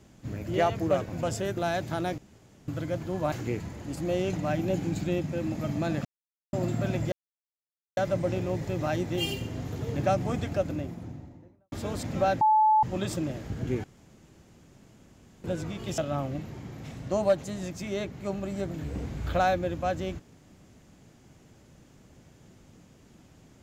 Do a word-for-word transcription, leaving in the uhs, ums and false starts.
क्या पूरा बसें लाया थाना अंतर्गत दो भाई, जिसमें एक भाई ने दूसरे पे मुकदमा लिखा, उन पर लिख गया था, बड़े लोग थे, भाई थे, लिखा कोई दिक्कत नहीं। अफसोस की बात पुलिस ने दसगी की कर रहा हूँ, दो बच्चे जिसकी एक की उम्र ये खड़ा है मेरे पास, एक